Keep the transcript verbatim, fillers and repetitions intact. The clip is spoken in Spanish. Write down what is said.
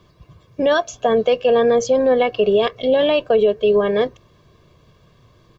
No obstante que la nación no la quería, Lola y Coyote Iguana